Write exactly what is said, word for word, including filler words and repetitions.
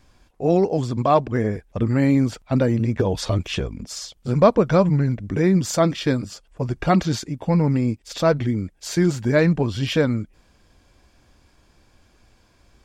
All of Zimbabwe remains under illegal sanctions. The Zimbabwe government blames sanctions for the country's economy struggling since their imposition